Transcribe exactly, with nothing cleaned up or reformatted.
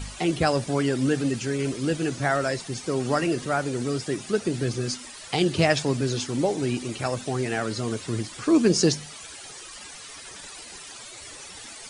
and California, living the dream, living in paradise, but still running and thriving a real estate flipping business and cash flow business remotely in California and Arizona through his proven system.